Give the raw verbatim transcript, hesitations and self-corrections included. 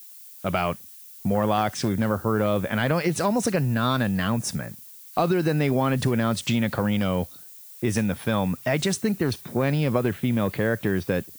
about Morlocks we've never heard of. And I don't, it's almost like a non-announcement other than they wanted to announce Gina Carano is in the film. I just think there's plenty of other female characters that